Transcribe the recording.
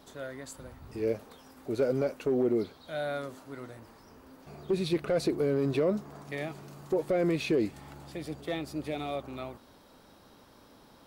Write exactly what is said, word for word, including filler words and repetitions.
Uh, yesterday. Yeah. Was that a natural Woodward? Uh, Woodward End. This is your classic then, John? Yeah. What family is she? She's a Jansen Jan Arden old.